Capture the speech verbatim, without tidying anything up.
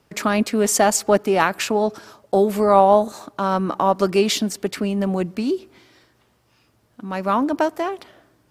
trying to assess what the actual overall um, obligations between them would be. Am I wrong about that?